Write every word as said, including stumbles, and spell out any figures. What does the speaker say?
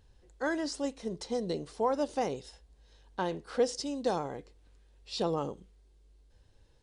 Earnestly contending for the faith, I'm Christine Darg. Shalom.